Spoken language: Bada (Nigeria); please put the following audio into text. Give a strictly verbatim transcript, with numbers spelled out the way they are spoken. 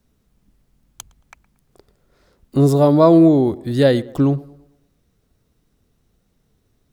Nzram wam wo viayi klung.